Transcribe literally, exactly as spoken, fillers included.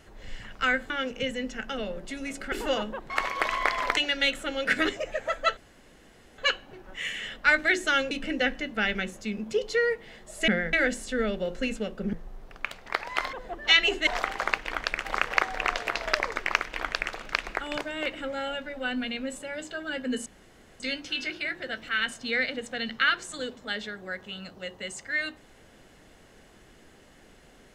Our song is entitled, oh, Julie's crying. Thing to make someone cry. Our first song will be conducted by my student teacher, Sarah Strobel. Please welcome her. Anything. All right, hello everyone. My name is Sarah Strobel. I've been the student teacher here for the past year. It has been an absolute pleasure working with this group.